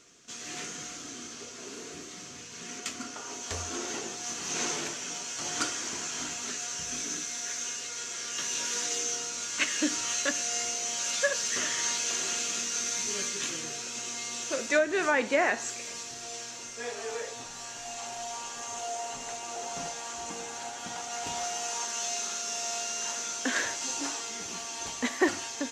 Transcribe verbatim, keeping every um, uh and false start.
Do it to my desk. Wait, wait, wait.